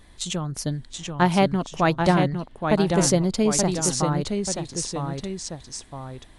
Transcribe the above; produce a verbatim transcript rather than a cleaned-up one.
Johnson, I had not quite done, but if the Senator is satisfied,